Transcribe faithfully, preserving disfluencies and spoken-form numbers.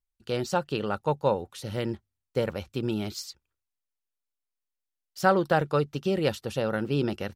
Oikein sakilla kokoukseen, tervehti mies. Salu tarkoitti kirjastoseuran viime kertaa